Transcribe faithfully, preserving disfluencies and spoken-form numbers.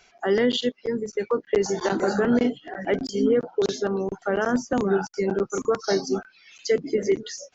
Alain Juppe yumvise ko Perezida Kagame agiye kuza mu Bufaransa mu ruzinduko rw'akazi (state visit)